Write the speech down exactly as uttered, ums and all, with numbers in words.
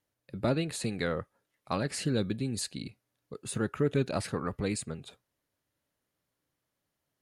A budding singer, Alexei Lebedynsky, was recruited as her replacement.